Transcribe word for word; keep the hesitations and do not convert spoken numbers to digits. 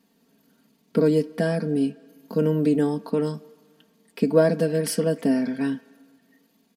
Proiettarmi con un binocolo che guarda verso la terra